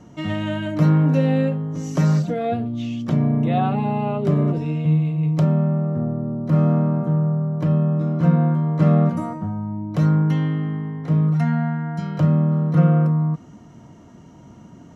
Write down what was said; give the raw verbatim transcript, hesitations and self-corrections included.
In this stretched gallery,